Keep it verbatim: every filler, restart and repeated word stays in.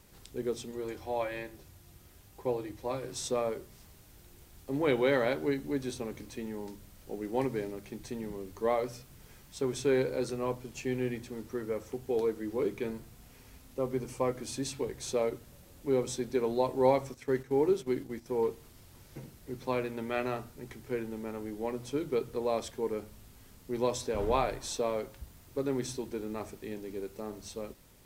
they've got some really high-end quality players. So, and where we're at, we, we're just on a continuum, or we want to be on a continuum of growth. So we see it as an opportunity to improve our football every week, and that'll be the focus this week. So we obviously did a lot right for three quarters. We, we thought we played in the manner and competed in the manner we wanted to, but the last quarter we lost our way. So, but then we still did enough at the end to get it done. So